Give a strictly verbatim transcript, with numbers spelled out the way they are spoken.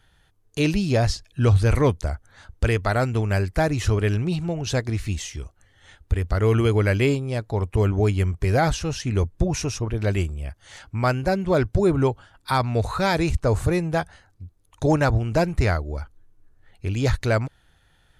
Elías los derrota, preparando un altar y sobre el mismo un sacrificio. Preparó luego la leña, cortó el buey en pedazos y lo puso sobre la leña, mandando al pueblo a mojar esta ofrenda con abundante agua. Elías clamó